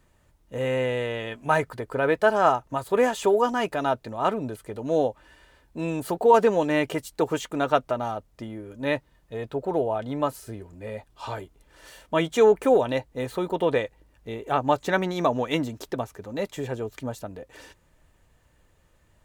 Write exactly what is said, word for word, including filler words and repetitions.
えー、マイクで比べたらまあそれはしょうがないかなっていうのはあるんですけども、うん、そこはでもねケチッと欲しくなかったなっていうね、えー、ところはありますよね。はい。まあ、一応今日はね、えー、そういうことで、えーあまあ、ちなみに今もうエンジン切ってますけどね、駐車場着きましたんで。